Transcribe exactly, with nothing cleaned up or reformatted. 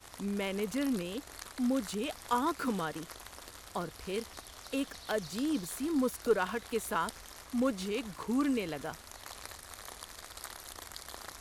Manager نے مجھے آنکھ ماری اور پھر ایک عجیب سی مسکراہٹ کے ساتھ مجھے گھورنے لگا۔